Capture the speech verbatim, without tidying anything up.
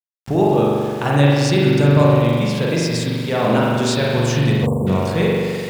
pour euh, analyser le tympan d'une église. Vous savez, c'est celui qui a un arc de cercle au-dessus des portes d'entrée.